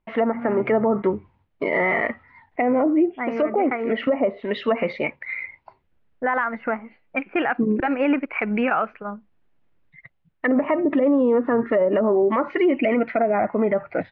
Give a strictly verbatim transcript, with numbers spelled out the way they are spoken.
افلام احسن من كده برضو. آه، فاهم قصدي؟ بس ايوه هو دي كويس، حقيقة. مش وحش مش وحش يعني. لا لا مش وحش. انتي مم. الافلام ايه اللي بتحبيها اصلا؟ انا بحب تلاقيني مثلا في، لو هو مصري تلاقيني بتفرج على كوميدي اكتر.